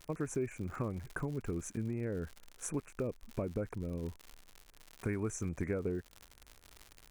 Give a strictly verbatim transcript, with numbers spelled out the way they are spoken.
Conversation hung comatose in the air, switched up by Bechamel. They listened together.